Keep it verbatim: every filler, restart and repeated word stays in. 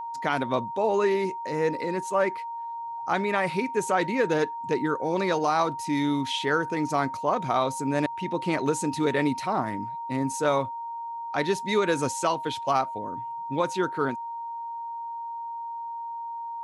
kind of a bully. And, and it's like, I mean, I hate this idea that that you're only allowed to share things on Clubhouse and then people can't listen to it any time. And so I just view it as a selfish platform. What's your current